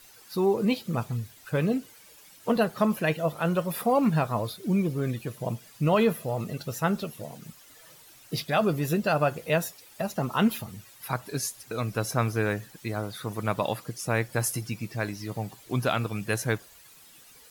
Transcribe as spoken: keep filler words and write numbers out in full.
so nicht machen können. Und dann kommen vielleicht auch andere Formen heraus, ungewöhnliche Formen, neue Formen, interessante Formen. Ich glaube, wir sind da aber erst, erst am Anfang. Fakt ist, und das haben Sie ja schon wunderbar aufgezeigt, dass die Digitalisierung unter anderem deshalb